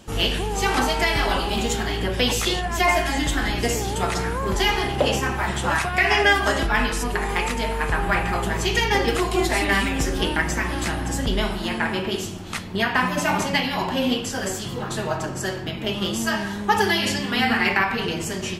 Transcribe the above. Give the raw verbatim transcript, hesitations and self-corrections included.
OK， 像我现在呢，我里面就穿了一个背心，下身呢就穿了一个西装长裤，这样呢你可以上班穿。刚刚呢我就把纽扣打开，直接把它当外套穿。现在呢纽扣扣起来呢，还是可以当上衣穿的，只是里面我们一样搭配配型。你要搭配像我现在，因为我配黑色的西裤嘛，所以我整身里面配黑色，或者呢有时你们要拿来搭配连身裙。